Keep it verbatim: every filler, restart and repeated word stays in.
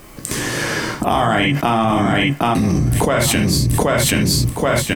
All right, all right. Um, questions, questions, questions.